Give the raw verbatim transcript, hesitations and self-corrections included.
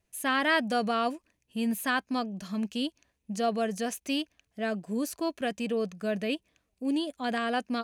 सारा दबाउ, हिंसात्मक धम्की, जबरजस्ती र घुसको प्रतिरोध गर्दै उनी अदालतमा